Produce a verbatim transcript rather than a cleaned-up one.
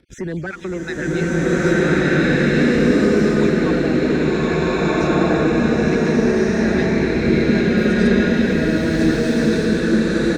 Sin embargo, el ordenamiento